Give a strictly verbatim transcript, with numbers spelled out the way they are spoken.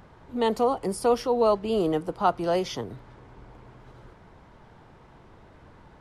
mental and social well-being of the population.